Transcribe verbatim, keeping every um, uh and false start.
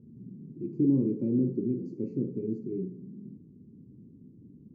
They came out of retirement to make a special appearance today.